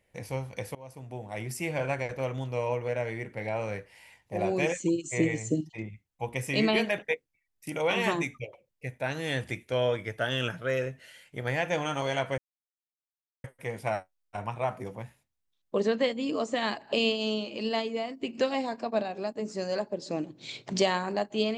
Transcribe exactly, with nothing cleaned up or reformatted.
Eso, eso va a ser un boom. Ahí sí es verdad que todo el mundo va a volver a vivir pegado de, de la Uy, tele. sí, sí, Porque, sí. sí, porque si viven Imagínate, de pe- si lo ven en el ajá. TikTok, que están en el TikTok y que están en las redes, imagínate una novela pues que, o sea, más rápido, pues. Por eso te digo, o sea, eh, la idea del TikTok es acaparar la atención de las personas. Ya la tienen.